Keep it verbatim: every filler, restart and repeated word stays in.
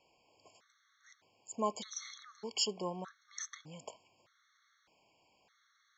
смотреть лучше дома нет.